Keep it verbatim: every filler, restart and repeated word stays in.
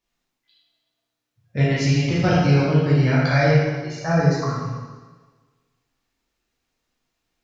En el siguiente partido volvería a caer, esta vez con él.